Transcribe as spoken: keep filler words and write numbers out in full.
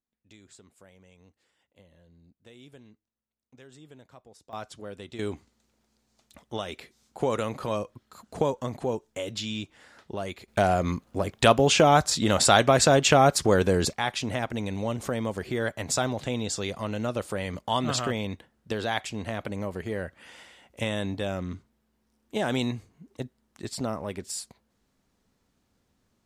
do some framing, and they even there's even a couple spots where they do like quote unquote quote unquote edgy like um like double shots, you know, side by side shots where there's action happening in one frame over here and simultaneously on another frame on the uh-huh. screen there's action happening over here. And um yeah, I mean it it's not like it's